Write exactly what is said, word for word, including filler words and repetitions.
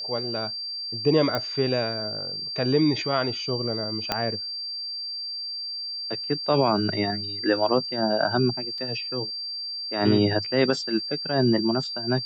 ولا الدنيا مقفلة؟ كلمني شوية عن الشغل، أنا مش عارف. أكيد طبعا، يعني الإمارات يعني أهم حاجة فيها الشغل. مم. يعني هتلاقي بس الفكرة إن المنافسة هناك